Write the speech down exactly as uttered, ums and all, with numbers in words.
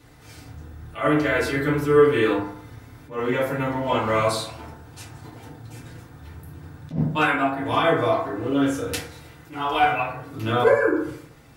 Alright guys, here comes the reveal. What do we got for number one, Ross? Weierbacher. Weierbacher, what did I say? Not Weierbacher. No.